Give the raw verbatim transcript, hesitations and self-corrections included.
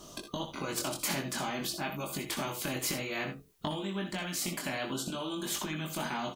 upwards of ten times at roughly twelve thirty a m. Only when Darren Sinclair was no longer screaming for help